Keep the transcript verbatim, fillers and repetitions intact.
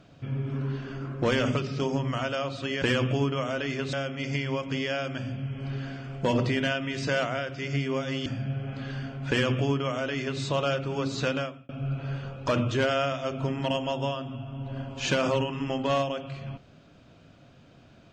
ويحثهم على صيامه، فيقول عليه صيامه وقيامه واغتنام ساعاته وأيامه، فيقول عليه الصلاة والسلام: قد جاءكم رمضان شهر مبارك